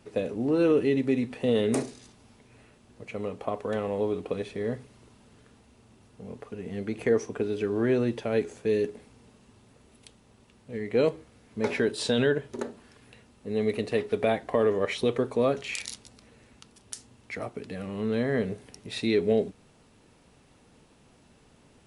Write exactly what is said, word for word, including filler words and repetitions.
that little itty bitty pin, which I'm going to pop around all over the place here. I'm going to put it in. Be careful because it's a really tight fit. There you go. Make sure it's centered. And then we can take the back part of our slipper clutch, drop it down on there, and you see it won't